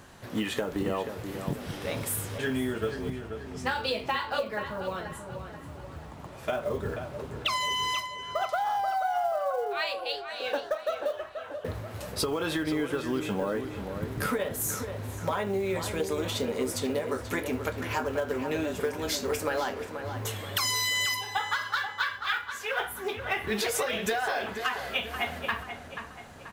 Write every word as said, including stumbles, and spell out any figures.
You just gotta be helped. Thanks. What's your New Year's resolution? Not be a fat ogre for once. Fat ogre? I hate you. So what is your New Year's resolution, Lori? Chris, my New Year's resolution is to never freaking freaking have another New Year's resolution the rest of my life. She wasn't even. You're just like Dad.